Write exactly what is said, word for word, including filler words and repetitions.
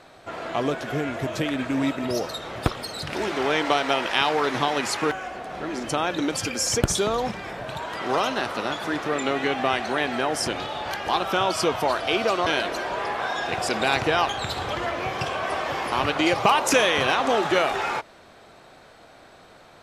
I look to him continue to do even more. Going the lane by about an hour in Holly Springs. Crimson Tide in the midst of a six oh run after that free throw no good by Grant Nelson. A lot of fouls so far, eight on our end. Takes it back out. Hamady Abate, that won't go.